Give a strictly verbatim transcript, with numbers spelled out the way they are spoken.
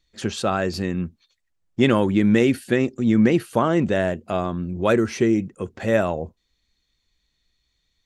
exercising, you know, you may think, you may find that um, whiter shade of pale